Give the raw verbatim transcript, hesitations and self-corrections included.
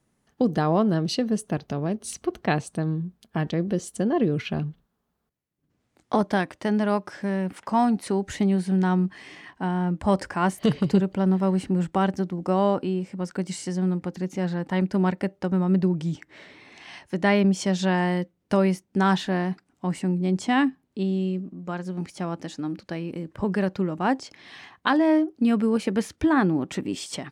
Udało nam się wystartować z podcastem Agile bez scenariusza. O tak, ten rok w końcu przyniósł nam podcast, który planowałyśmy już bardzo długo i chyba zgodzisz się ze mną, Patrycja, że time to market to my mamy długi. Wydaje mi się, że to jest nasze osiągnięcie i bardzo bym chciała też nam tutaj pogratulować, ale nie obyło się bez planu oczywiście.